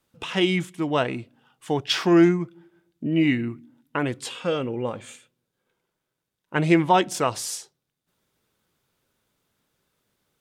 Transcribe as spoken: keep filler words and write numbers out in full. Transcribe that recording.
paved the way for true, new, and eternal life. And he invites us